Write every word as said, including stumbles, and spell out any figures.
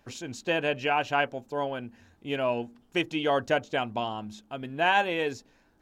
instead had Josh Heupel throwing, you know, fifty-yard touchdown bombs. I mean, that is